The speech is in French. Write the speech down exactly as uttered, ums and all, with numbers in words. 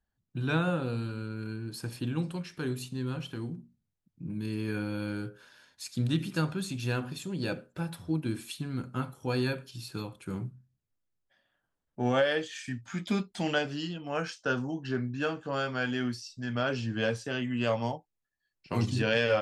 Là, euh, ça fait longtemps que je suis pas allé au cinéma, je t'avoue. Mais euh, ce qui me dépite un peu, c'est que j'ai l'impression qu'il n'y a pas trop de films incroyables qui sortent, tu vois. Ouais, je suis plutôt de ton avis. Moi, je t'avoue que j'aime bien quand même aller au cinéma. J'y vais assez régulièrement. Genre, je Ok. dirais